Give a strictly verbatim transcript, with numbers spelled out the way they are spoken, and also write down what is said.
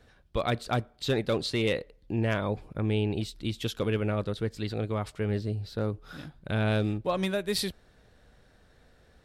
but I, I certainly don't see it now. I mean, he's he's just got rid of Ronaldo to Italy. He's not going to go after him, is he? So, yeah. um, well, I mean, this is